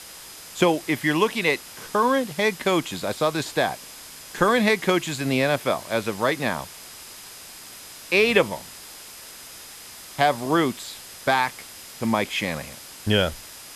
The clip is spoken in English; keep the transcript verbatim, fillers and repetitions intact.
So if you're looking at current head coaches, I saw this stat, current head coaches in the N F L as of right now, eight of them have roots back to Mike Shanahan. Yeah.